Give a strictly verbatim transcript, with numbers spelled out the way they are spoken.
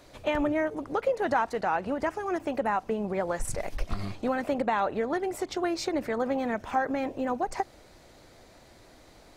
And when you're looking to adopt a dog, you would definitely want to think about being realistic. Mm-hmm. You want to think about your living situation. If you're living in an apartment, you know, what type